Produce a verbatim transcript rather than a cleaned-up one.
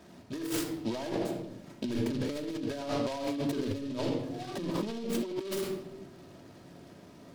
This rite, in the companion volume to the hymnal, concludes with this